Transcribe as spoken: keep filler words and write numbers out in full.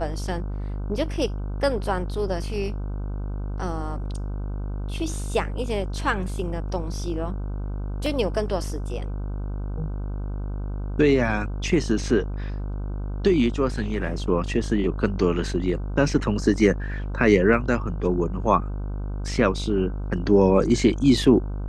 本身，你就可以更专注的去呃去想一些创新的东西咯，就你有更多时间。对呀、啊，确实是。对于做生意来说，确实有更多的时间，但是同时间，它也让到很多文化消失，很多一些艺术